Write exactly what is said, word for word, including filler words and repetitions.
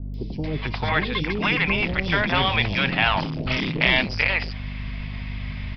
Gorgeous. Clean and eat, return home in good health. And this